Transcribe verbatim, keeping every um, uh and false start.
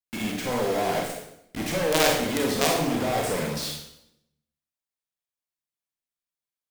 eternal life. Eternal life begins not when you die, friends.